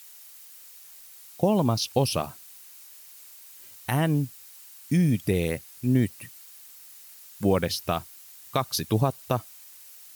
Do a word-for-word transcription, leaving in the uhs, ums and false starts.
Kolmas osa. N Y T nyt vuodesta kaksituhatta